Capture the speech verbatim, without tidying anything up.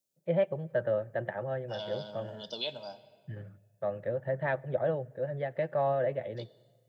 Cái hát cũng từ từ tạm tạm thôi nhưng mà kiểu còn Ờ, tôi biết rồi mà. ừm, còn, kiểu, thể thao cũng giỏi luôn, kiểu, tham gia kéo co, đẩy gậy này.